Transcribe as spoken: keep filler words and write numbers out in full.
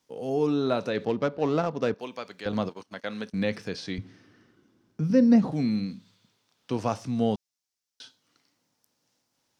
όλα τα υπόλοιπα, πολλά από τα υπόλοιπα επαγγέλματα που έχουν να κάνουν με την έκθεση, δεν έχουν το βαθμό